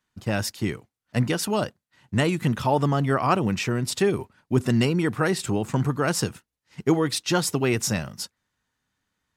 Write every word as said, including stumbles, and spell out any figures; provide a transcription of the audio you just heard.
Podcast Q. And guess what? Now you can call them on your auto insurance too with the Name Your Price tool from Progressive. It works just the way it sounds.